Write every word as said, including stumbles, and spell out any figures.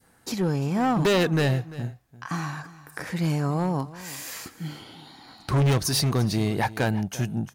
킬로예요? 네, 네. 네. 아, 그래요? 돈이 없으신 건지 약간 주,